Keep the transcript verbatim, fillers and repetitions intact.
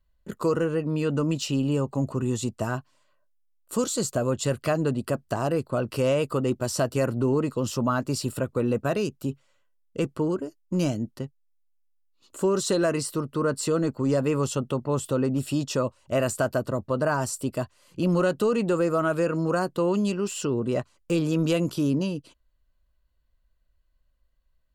percorrere il mio domicilio con curiosità. Forse stavo cercando di captare qualche eco dei passati ardori consumatisi fra quelle pareti, eppure niente. Forse la ristrutturazione cui avevo sottoposto l'edificio era stata troppo drastica. I muratori dovevano aver murato ogni lussuria e gli imbianchini